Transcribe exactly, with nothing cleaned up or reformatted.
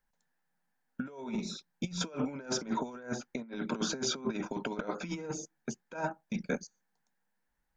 Louis hizo algunas mejoras en el proceso de fotografías estáticas.